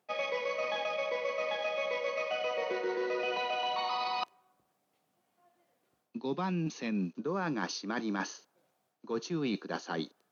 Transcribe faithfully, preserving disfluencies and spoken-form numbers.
ごばん線ドアが閉まります。ご注意ください。